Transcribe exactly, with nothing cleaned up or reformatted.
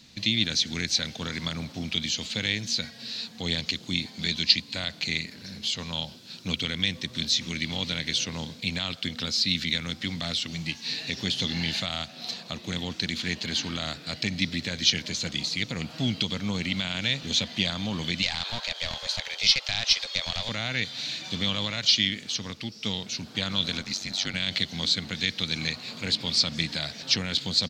La sicurezza ancora rimane un punto di sofferenza, poi anche qui vedo città che sono notoriamente più insicure di Modena, che sono in alto in classifica, noi più in basso, quindi è questo che mi fa alcune volte riflettere sulla attendibilità di certe statistiche. Però il punto per noi rimane, lo sappiamo, lo vediamo che abbiamo questa criticità, ci dobbiamo lavorare, dobbiamo lavorarci soprattutto sul piano della distinzione, anche come ho sempre detto, delle responsabilità. C'è una responsabilità